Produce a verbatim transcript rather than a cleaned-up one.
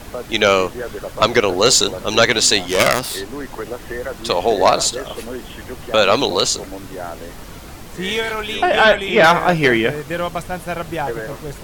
you know, I'm going to listen. I'm not going to say yes to a whole lot of stuff, but I'm going to listen. Sì, io ero lì, io ero lì. Yeah, I hear you. Ero abbastanza arrabbiato per questo.